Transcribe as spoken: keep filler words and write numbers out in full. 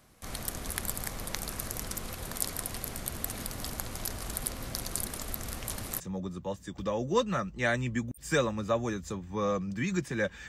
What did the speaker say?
Могут заползти куда угодно, и они бегут в целом и заводятся в двигателе,